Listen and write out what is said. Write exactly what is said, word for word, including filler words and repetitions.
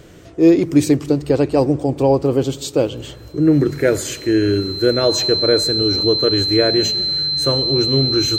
E por isso é importante que haja aqui algum controle através das testagens. O número de casos que, de análises que aparecem nos relatórios diários são os números